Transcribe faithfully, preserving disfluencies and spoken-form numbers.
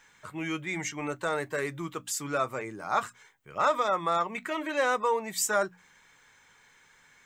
אנחנו יודעים שהוא נתן את העדות הפסולה ואילך, ורבא אמר מכאן ולהבא הוא נפסל.